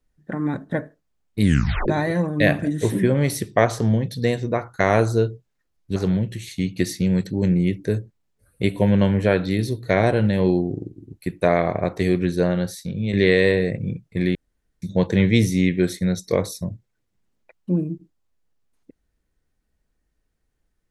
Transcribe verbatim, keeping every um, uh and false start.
Pra, ma- pra Isso. dar ela, alguma É, coisa o assim. filme se passa muito dentro da casa, casa muito chique, assim, muito bonita. E como o nome já diz, o cara, né, o, o que tá aterrorizando, assim, ele é, ele se encontra invisível, assim, na situação. Sim.